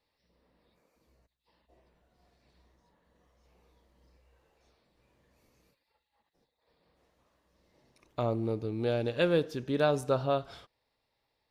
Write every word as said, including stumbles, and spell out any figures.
Anladım. Yani evet biraz daha